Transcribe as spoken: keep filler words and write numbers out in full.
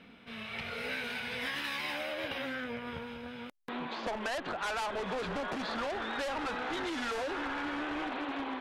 cent mètres, à l'arbre gauche, bon plus long, ferme, fini long.